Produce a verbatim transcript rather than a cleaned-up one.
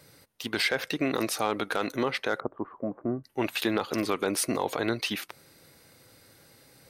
Die Beschäftigtenanzahl begann immer stärker zu schrumpfen und fiel nach Insolvenzen auf einen Tiefpunkt.